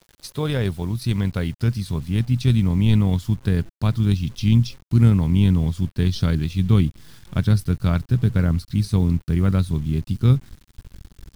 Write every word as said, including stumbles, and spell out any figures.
Istoria evoluției mentalității sovietice din o mie nouă sute patruzeci și cinci până în o mie nouă sute șaizeci și doi. Această carte, pe care am scris-o în perioada sovietică,